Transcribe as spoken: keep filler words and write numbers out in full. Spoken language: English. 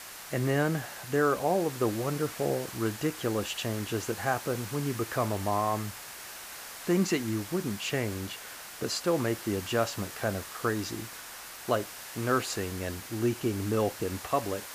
And then there are all of the wonderful, ridiculous changes that happen when you become a mom. Things that you wouldn't change, but still make the adjustment kind of crazy, like nursing and leaking milk in public